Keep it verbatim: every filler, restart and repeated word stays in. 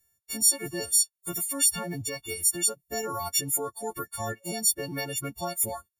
Consider this. For the first time in decades, there's a better option for a corporate card and spend management platform.